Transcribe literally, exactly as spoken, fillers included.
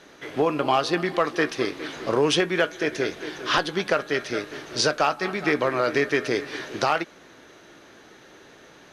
वो नमाजें भी पढ़ते थे, रोज़े भी रखते थे, हज भी करते थे, ज़कातें भी दे देते थे, दाढ़ी